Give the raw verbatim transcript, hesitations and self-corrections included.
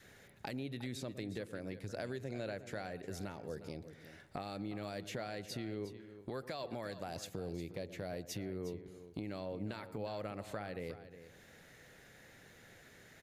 I need to do something differently because everything that I've tried is not working. Um, you know, I try to work out more, it lasts for a week. I try to, you know, not go out on a Friday.